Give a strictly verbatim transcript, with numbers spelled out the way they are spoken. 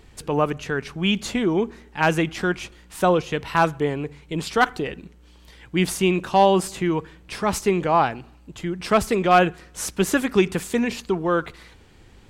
Beloved church, we too, as a church fellowship, have been instructed. We've seen calls to trust in God, to trust in God specifically to finish the work